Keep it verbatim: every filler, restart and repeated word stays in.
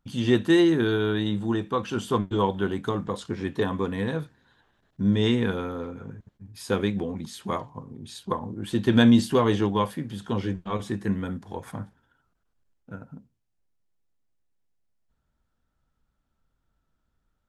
qui j'étais, euh, il voulait pas que je sois dehors de l'école parce que j'étais un bon élève, mais euh, il savait que bon, l'histoire, l'histoire, c'était même histoire et géographie, puisqu'en général, c'était le même prof, hein. Euh,